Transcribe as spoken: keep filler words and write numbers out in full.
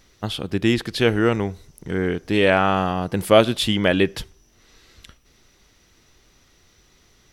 Og det er det, I skal til at høre nu. Øh, det er, den første time er lidt...